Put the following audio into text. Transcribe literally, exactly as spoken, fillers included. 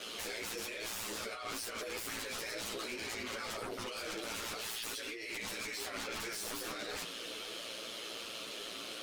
चलिए internet start करते हैं।